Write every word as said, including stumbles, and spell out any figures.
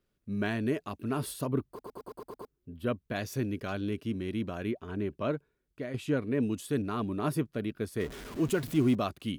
میں نے اپنا صبر کھو کھو جب پیسے نکالنے کی میری باری آنے پر کیشیئر نے مجھ سے نامناسب طریقے سے اچٹتی ہوئی بات کی۔